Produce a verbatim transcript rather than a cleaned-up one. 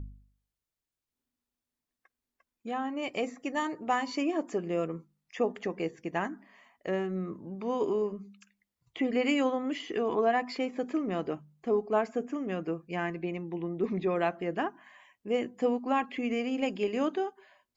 Yani eskiden ben şeyi hatırlıyorum. Çok çok eskiden. Em, Bu tüyleri yolunmuş e, olarak şey satılmıyordu. Tavuklar satılmıyordu yani benim bulunduğum coğrafyada. Ve tavuklar tüyleriyle geliyordu.